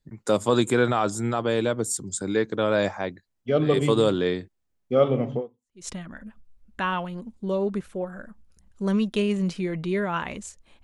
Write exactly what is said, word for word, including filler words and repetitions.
انت فاضي كده؟ انا عايزين نلعب اي لعبه بس مسليه كده ولا اي حاجه؟ يلا ايه، فاضي بينا. ولا ايه؟ يلا انا فاضي. He stammered, bowing low before her. Let me gaze into your dear eyes